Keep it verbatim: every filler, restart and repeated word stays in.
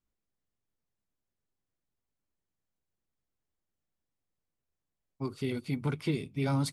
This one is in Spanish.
Ok, ok, porque digamos